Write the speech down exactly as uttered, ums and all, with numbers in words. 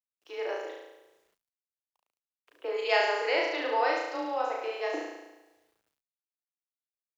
quisieras hacer? ¿Qué dirías? Hacer esto y luego esto, o sea, que digas,